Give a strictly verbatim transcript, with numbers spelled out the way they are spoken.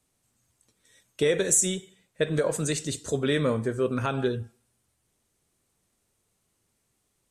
Gäbe es sie, hätten wir offensichtlich Probleme, und wir würden handeln.